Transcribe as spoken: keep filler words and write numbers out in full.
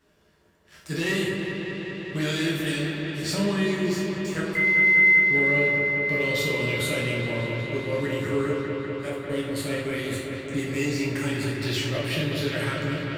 Today, we live in, in some ways, a terrible world, but also an exciting world. We've already heard, left, right, and sideways, the amazing kinds of disruptions that are happening.